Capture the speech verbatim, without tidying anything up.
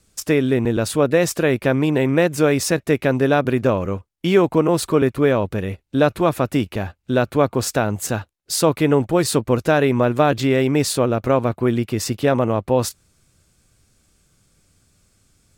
stelle nella sua destra e cammina in mezzo ai sette candelabri d'oro. Io conosco le tue opere, la tua fatica, la tua costanza, so che non puoi sopportare i malvagi e hai messo alla prova quelli che si chiamano apostoli.